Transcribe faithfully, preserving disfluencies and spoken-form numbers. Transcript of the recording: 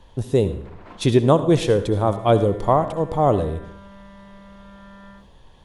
the thing. She did not wish her to have either part or parley